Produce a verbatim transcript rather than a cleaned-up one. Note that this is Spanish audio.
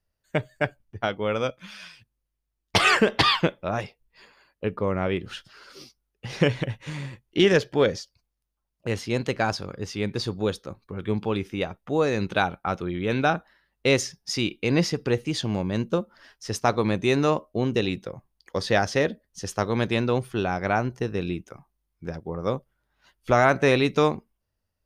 ¿De acuerdo? Ay, el coronavirus. Y después, el siguiente caso, el siguiente supuesto por el que un policía puede entrar a tu vivienda es si en ese preciso momento se está cometiendo un delito. O sea, ser, se está cometiendo un flagrante delito. ¿De acuerdo? Flagrante delito,